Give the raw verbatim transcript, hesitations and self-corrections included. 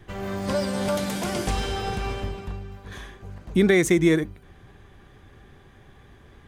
இன்றைய செய்தி